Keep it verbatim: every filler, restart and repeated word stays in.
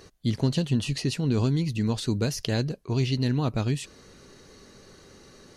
Il contient une succession de remixes du morceau Basscade originellement apparu sur